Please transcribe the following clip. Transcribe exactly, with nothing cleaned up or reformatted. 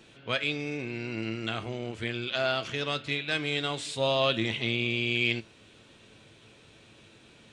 وإنه في الآخرة لمن الصالحين.